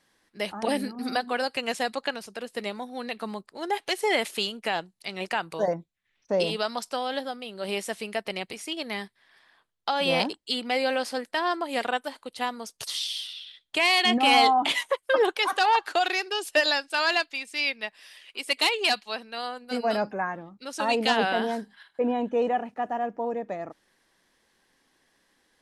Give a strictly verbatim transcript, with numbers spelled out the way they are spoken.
Ay, Después me no. acuerdo que en esa época nosotros teníamos una, como una especie de finca en el Sí, campo. Y sí, íbamos todos los domingos y esa finca tenía piscina. Oye, ¿ya? y medio lo soltábamos y al rato escuchábamos, "Psh", ¿qué era que él, No, lo que estaba corriendo se lanzaba a la piscina y se caía, pues no, no, sí, no, bueno, claro. no se Ay, no, y ubicaba. tenían, tenían que ir a rescatar al pobre perro.